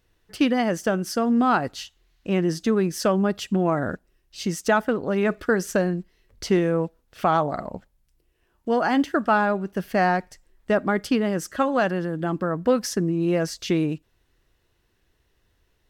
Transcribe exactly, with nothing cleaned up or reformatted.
Tina has done so much and is doing so much more. She's definitely a person to follow. We'll end her bio with the fact that Martina has co-edited a number of books in the E S G.